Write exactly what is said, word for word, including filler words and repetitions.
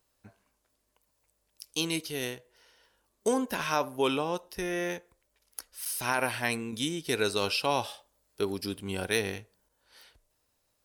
اینه که اون تحولات فرهنگی که رضا شاه به وجود میاره